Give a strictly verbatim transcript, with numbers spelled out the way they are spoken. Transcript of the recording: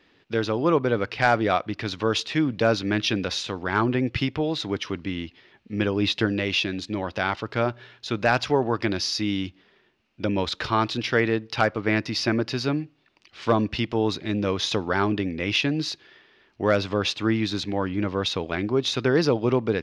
there's a little bit of a caveat because verse two does mention the surrounding peoples, which would be Middle Eastern nations, North Africa. So that's where we're going to see the most concentrated type of anti-Semitism from peoples in those surrounding nations, whereas verse three uses more universal language. So there is a little bit of